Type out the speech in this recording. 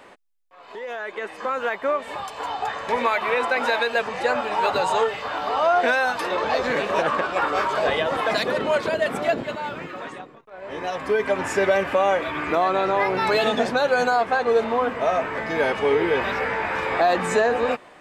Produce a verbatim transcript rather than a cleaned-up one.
Et euh, qu'est-ce que tu penses de la course? Moi, je m'en glisse tant que ça fait de la boucane puis une verre de saut. Ça coûte moins cher l'étiquette que dans la rue. Énerve-toi comme tu sais bien le faire. Non, non, non. Il faut y aller doucement, j'ai un enfant à côté de moi. Ah, ok, j'avais pas vu. Elle disait, tu sais.